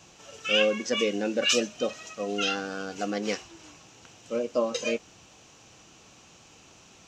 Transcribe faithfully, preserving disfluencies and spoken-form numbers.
So, ibig sabihin, number twelve to, itong uh, laman niya. So, ito,